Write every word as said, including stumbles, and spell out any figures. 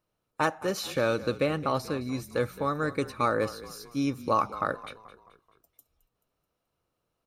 At this show, the band also used their former guitarist Steve Lockhart.